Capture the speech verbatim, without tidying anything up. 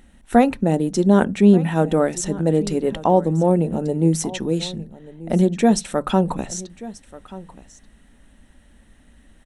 Frank Matty did not dream how Doris had meditated all the morning on the new situation, and had dressed for conquest.